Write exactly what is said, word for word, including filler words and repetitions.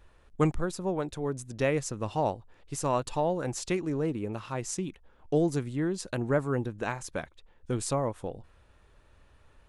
When Percival went towards the dais of the hall, he saw a tall and stately lady in the high seat, old of years and reverend of aspect, though sorrowful.